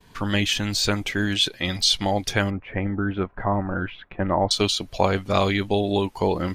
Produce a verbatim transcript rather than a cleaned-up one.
Information centers and small-town chambers of commerce can also supply valuable local information.